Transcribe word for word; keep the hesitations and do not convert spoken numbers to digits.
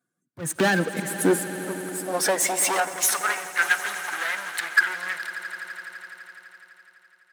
Pues claro, esto es, pues, no sé si, si has visto por ejemplo la película de Mito y Cruella.